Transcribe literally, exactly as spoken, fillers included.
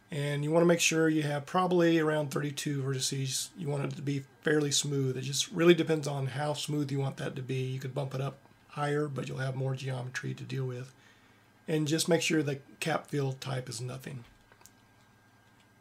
And you want to make sure you have probably around thirty-two vertices. You want it to be fairly smooth. It just really depends on how smooth you want that to be. You could bump it up higher, but you'll have more geometry to deal with. And just make sure the cap fill type is nothing.